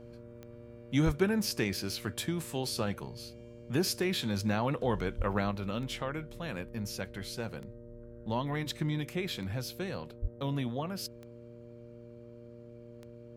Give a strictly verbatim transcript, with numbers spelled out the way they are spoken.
You have been in stasis for two full cycles. This station is now in orbit around an uncharted planet in Sector seven. Long-range communication has failed. Only one is...